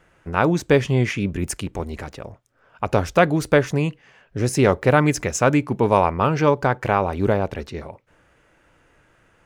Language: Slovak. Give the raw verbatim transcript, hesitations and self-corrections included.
najúspešnejší britský podnikateľ. A to až tak úspešný, že si jeho keramické sady kupovala manželka kráľa Juraja tretieho.